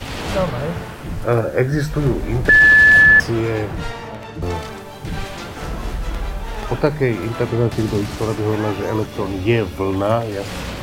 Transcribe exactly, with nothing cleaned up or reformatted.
Dawaj. E, existujú interpretácie o takej interpretácii, kto hovorila, že elektrón je vlna. Ja